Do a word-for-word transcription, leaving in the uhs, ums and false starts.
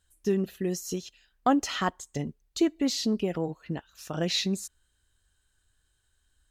dünnflüssig und hat den typischen Geruch nach frischen